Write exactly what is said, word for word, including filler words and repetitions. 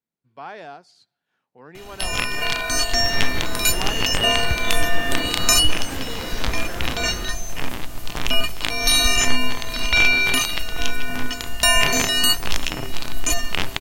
by us or anyone else.